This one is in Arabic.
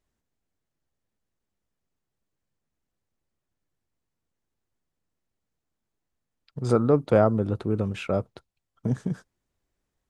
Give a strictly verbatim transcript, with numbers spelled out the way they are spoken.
زلمته يا عم اللي طويلة مش رقبته.